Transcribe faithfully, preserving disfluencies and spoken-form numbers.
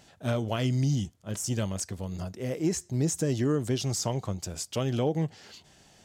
äh, Why Me, als die damals gewonnen hat. Er ist Mister Eurovision Song Contest. Johnny Logan